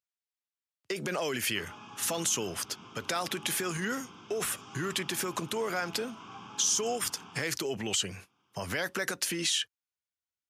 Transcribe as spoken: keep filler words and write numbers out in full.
Ik ben Olivier van Solft. Betaalt u te veel huur of huurt u te veel kantoorruimte? Solft heeft de oplossing. Van werkplekadvies